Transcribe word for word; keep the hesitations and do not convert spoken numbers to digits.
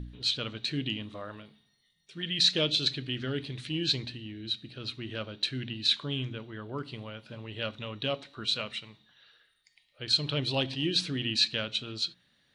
instead of a two D environment. three D sketches could be very confusing to use because we have a two D screen that we are working with and we have no depth perception. I sometimes like to use three D sketches